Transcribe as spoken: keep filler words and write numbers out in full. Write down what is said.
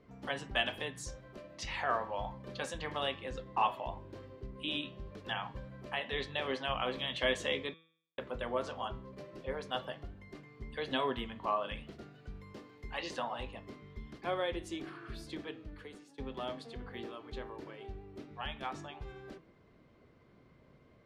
Friends with Benefits, terrible. Justin Timberlake is awful. He, no. I, there's no, there's no, I was going to try to say a good, but there wasn't one. There was nothing. There was no redeeming quality. I just don't like him. However, I did see Stupid, Crazy Stupid Love, Stupid Crazy Love, whichever way. Ryan Gosling,